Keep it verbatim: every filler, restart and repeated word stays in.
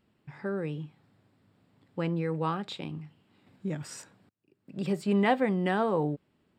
hurry when you're watching. Yes. Because you never know